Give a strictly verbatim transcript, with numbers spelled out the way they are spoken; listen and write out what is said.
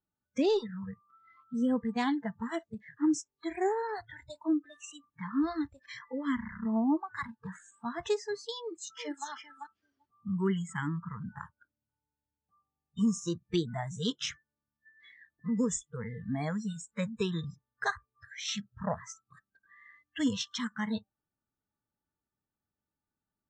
Terul Eu, pe de altă parte, am straturi de complexitate, o aromă care te face să simți ceva. Guli s-a încruntat. Insipidă, zici? Gustul meu este delicat și proaspăt. Tu ești cea care...